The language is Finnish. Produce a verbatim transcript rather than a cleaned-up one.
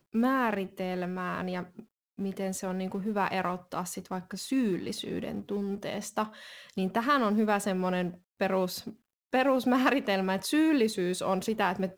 määritelmään ja miten se on niin kuin hyvä erottaa sit vaikka syyllisyyden tunteesta, niin tähän on hyvä semmoinen perus, perusmääritelmä, että syyllisyys on sitä, että me